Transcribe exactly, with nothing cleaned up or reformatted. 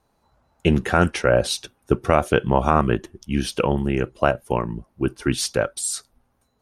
In contrast, the Prophet Muhammad used only a platform with three steps.